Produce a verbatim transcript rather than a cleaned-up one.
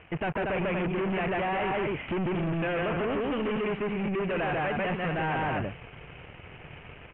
Et ça s'appelle une lacaille qui ne repose sur les nécessités de la fête nationale.